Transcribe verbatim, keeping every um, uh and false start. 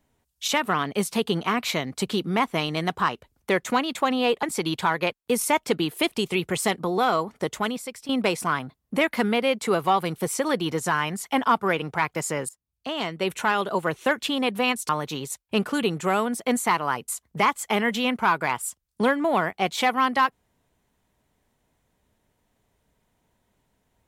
Chevron is taking action to keep methane in the pipe. Their twenty twenty-eight intensity target is set to be fifty-three percent below the twenty sixteen baseline. They're committed to evolving facility designs and operating practices. And they've trialed over thirteen advanced technologies, including drones and satellites. That's energy in progress. Learn more at Chevron dot com.